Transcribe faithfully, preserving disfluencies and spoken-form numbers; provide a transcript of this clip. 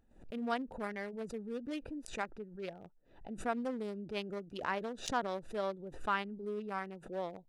In one corner was a rudely constructed reel, and from the loom dangled the idle shuttle filled with fine blue yarn of wool.